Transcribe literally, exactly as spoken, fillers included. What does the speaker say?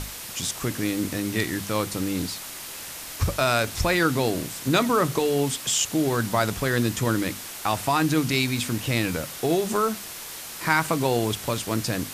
just quickly and, and get your thoughts on these. Uh, player goals. Number of goals scored by the player in the tournament. Alphonso Davies from Canada. Over half a goal was plus one ten.